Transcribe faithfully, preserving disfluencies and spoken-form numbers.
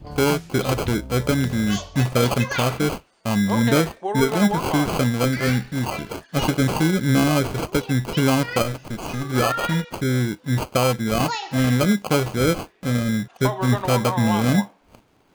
four to up to open the installation process um, window. We're going to see some rendering issues. As you can see, now it's taking too long for us to see the option to install the app. And let me close this and hit the install button again.